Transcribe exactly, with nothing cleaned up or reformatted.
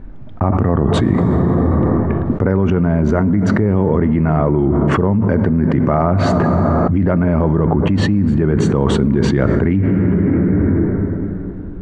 a proroci. Preložené z anglického originálu From Eternity Past, vydaného v roku tisícdeväťstoosemdesiattri